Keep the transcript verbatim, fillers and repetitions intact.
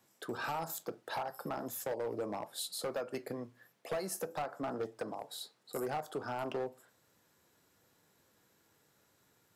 to have the Pac-Man follow the mouse, so that we can place the Pac-Man with the mouse. So we have to handle